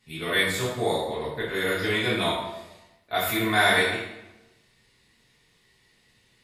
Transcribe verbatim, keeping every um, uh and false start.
di Lorenzo Cuocolo, per le ragioni del no, a firmare